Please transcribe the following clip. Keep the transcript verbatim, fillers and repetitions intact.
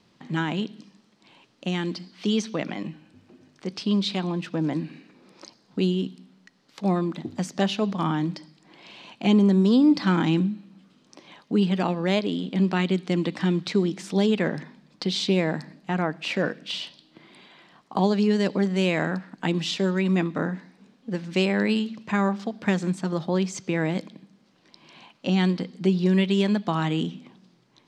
night, and these women, the Teen Challenge women, we formed a special bond. And in the meantime, we had already invited them to come two weeks later to share at our church. All of you that were there, I'm sure, remember the very powerful presence of the Holy Spirit and the unity in the body